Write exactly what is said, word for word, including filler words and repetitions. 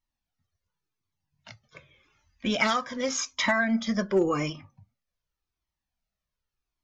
The alchemist turned to the boy.